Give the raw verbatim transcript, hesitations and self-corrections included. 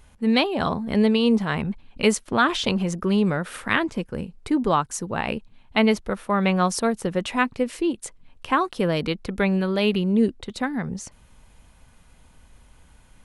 The male, in the meantime, is flashing his gleamer frantically two blocks away and is performing all sorts of attractive feats calculated to bring the lady newt to terms.